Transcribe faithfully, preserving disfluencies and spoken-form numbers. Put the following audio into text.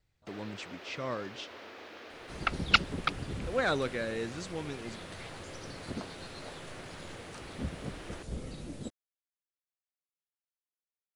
the woman should be charged. The way I look at it is this woman is...